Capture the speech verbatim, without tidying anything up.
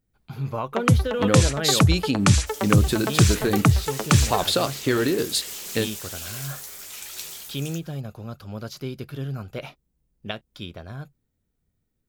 バカにしてる You わけじゃ know, ないよ。speaking, you know, to the いい to the 子に thing 一生懸命 pops 励 up. まし Here it is. い And い子だな。君みたいな子が友達でいてくれるなんてラッキーだな